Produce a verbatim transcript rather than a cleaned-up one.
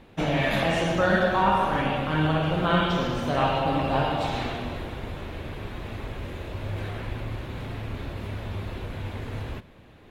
as a burnt offering on one of the mountains that I'll point out to you.